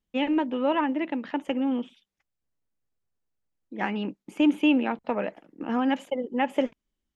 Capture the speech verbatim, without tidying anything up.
ايام ما الدولار عندنا كان بخمسة جنيه ونص، يعني سيم سيم يعتبر، هو نفس ال... نفس